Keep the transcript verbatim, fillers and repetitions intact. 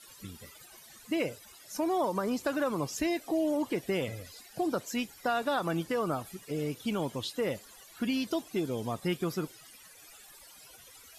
で、その、まあ、インスタグラムの成功を受けて、今度はツイッターが、まあ、似たような、えー、機能として、フリートっていうのを、まあ、提供する